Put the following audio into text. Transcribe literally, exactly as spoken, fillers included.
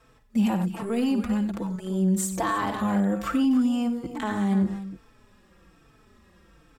They have great brandable names that are premium and